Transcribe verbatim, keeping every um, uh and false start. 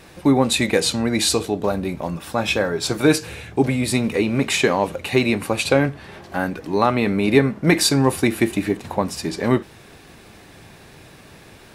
We want to get some really subtle blending on the flesh area. So for this, we'll be using a mixture of Cadian Flesh Tone and Lamium Medium, mixed in roughly fifty fifty quantities. And we